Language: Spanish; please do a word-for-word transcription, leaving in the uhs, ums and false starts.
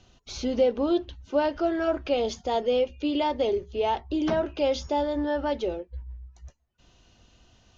Su debut fue con la Orquesta de Filadelfia y la Orquesta de Nueva York.